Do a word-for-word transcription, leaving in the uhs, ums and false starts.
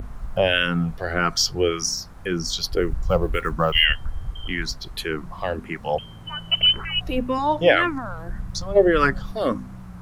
and perhaps was is just a clever bit of brother used to harm people. People? Yeah. Never. So whenever you're like, huh,